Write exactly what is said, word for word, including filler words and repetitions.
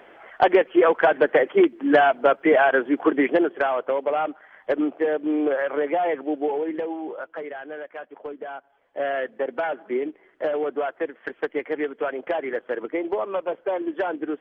ئەگەرچی ئەو کات بە تاکید لە بە پێ ئارەزوی کوردیش نەنووسراوەتەوە بەڵام ڕێگایەک بوو بۆ ئەوەی لەو قەیرانە لە کاتی خۆیدا دەرباز بین و دواتر فرسەتێکە بێ بتوانین کاری لەسەر بکەین بۆ ئەمە بەستان لجان دروست